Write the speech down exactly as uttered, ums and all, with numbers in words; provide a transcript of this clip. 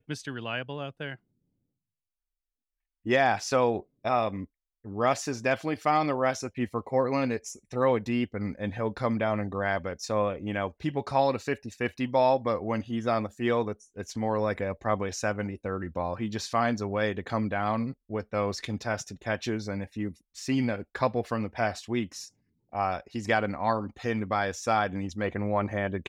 Mister Reliable out there? Yeah. So um, Russ has definitely found the recipe for Cortland. It's throw it deep and, and he'll come down and grab it. So, you know, people call it a fifty-fifty ball, but when he's on the field, it's it's more like a probably a seventy-thirty ball. He just finds a way to come down with those contested catches. And if you've seen a couple from the past weeks, uh, he's got an arm pinned by his side and he's making one-handed